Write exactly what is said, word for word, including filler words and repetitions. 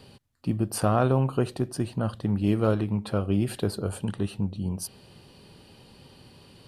Die Bezahlung richtet sich nach dem jeweiligen Tarif des öffentlichen Dienstes.